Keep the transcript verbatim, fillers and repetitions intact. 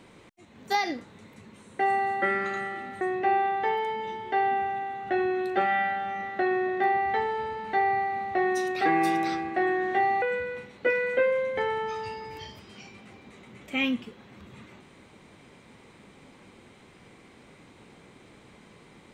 चल thank you.